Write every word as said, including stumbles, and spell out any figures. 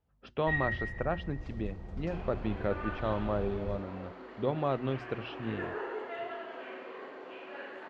Что, Маша, страшно тебе? Нет, папенька, отвечала Марья Ивановна, дома одной страшнее.